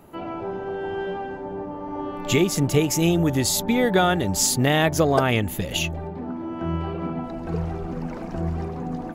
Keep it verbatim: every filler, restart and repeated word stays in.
Jason takes aim with his spear gun and snags a lionfish.